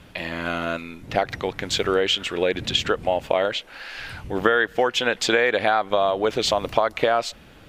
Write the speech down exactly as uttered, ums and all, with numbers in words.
and tactical considerations related to strip mall fires. We're very fortunate today to have uh, with us on the podcast